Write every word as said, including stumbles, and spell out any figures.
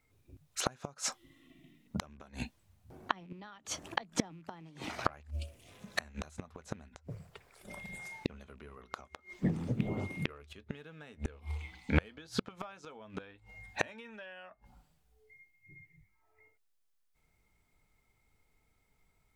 Sly Fox, dumb bunny. I'm not a dumb bunny. Right, and that's not what I meant. You'll never be a real cop. You're a cute meet and maid though. Maybe a supervisor one day. Hang in there!